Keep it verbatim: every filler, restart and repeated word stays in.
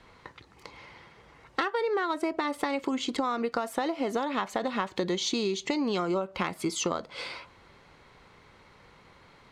اولین مغازه بستنی فروشی تو آمریکا سال هزار و هفتصد و هفتاد و شش تو نیویورک تأسیس شد